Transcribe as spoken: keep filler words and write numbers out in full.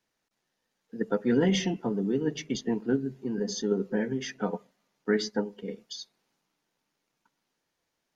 The population of the village is included in the civil parish of Preston Capes.